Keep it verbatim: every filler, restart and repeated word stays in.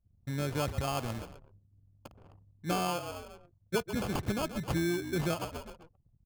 the garden. Now, what this is connected to is a